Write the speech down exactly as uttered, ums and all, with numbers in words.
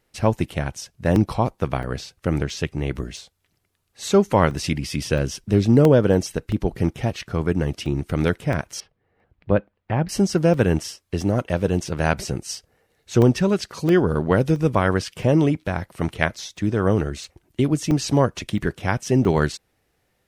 Healthy cats then caught the virus from their sick neighbors. So far, the C D C says, there's no evidence that people can catch COVID nineteen from their cats. But absence of evidence is not evidence of absence. So until it's clearer whether the virus can leap back from cats to their owners, it would seem smart to keep your cats indoors